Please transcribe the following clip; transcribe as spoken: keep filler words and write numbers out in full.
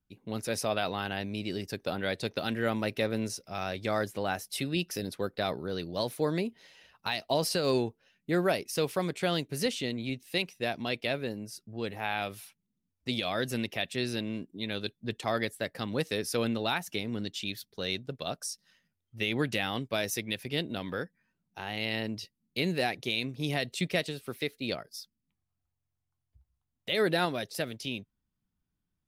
Once I saw that line, I immediately took the under. I took the under on Mike Evans uh, yards the last two weeks, and it's worked out really well for me. I also, you're right. So from a trailing position, you'd think that Mike Evans would have the yards and the catches and, you know, the, the targets that come with it. So in the last game, when the Chiefs played the Bucs, they were down by a significant number. And in that game, he had two catches for fifty yards. They were down by seventeen.